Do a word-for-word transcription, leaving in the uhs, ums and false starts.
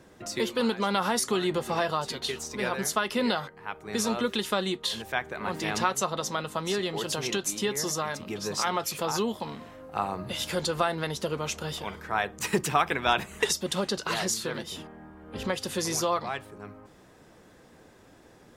Ich bin mit meiner Highschool-Liebe verheiratet. Wir haben zwei Kinder. Wir sind glücklich verliebt. Und die Tatsache, dass meine Familie mich unterstützt, hier zu sein und es noch einmal zu versuchen, ich könnte weinen, wenn ich darüber spreche. Es bedeutet alles für mich. Ich möchte für sie sorgen.